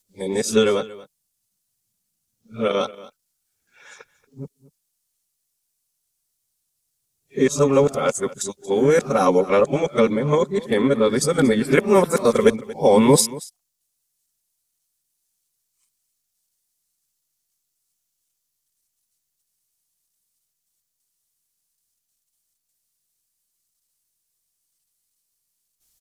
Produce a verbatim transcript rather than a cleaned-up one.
ね、それは。それは。Eso lo hace que su pobre bravo, claro, como que al menos que siempre lo dice de mi strip no se otra vez bonus.